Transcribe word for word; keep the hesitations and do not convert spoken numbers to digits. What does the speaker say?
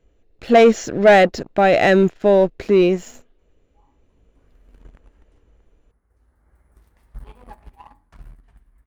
Place red by M four, please.